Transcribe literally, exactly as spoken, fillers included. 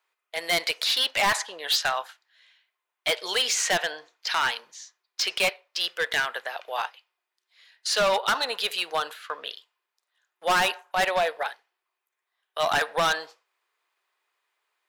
And then to keep asking yourself at least seven times to get deeper down to that why. So I'm going to give you one for me. Why, why do I run? Well, I run